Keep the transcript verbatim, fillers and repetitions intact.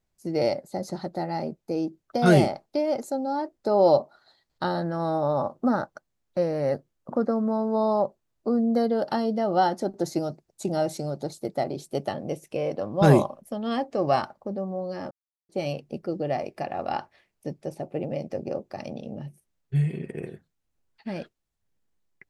で最初働いていはい。て、で、その後、あの、まあ、えー子供を産んでる間は、ちょっと仕事、違う仕事してたりしてたんですけれどはい。も、その後は子供が幼稚園行くぐらいからは、ずっとサプリメント業界にいます。えーはい。